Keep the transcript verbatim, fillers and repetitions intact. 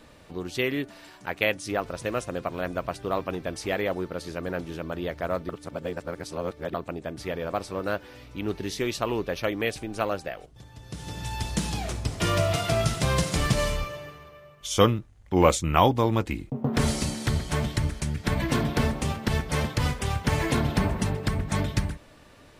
d'Urgell. Aquests i altres temes, també parlarem de pastoral penitenciària, avui precisament amb Josep Maria Carot, secretari de Caçador Penitenciària de Barcelona, i nutrició i salut, això i més fins a les deu. Són les nou del matí.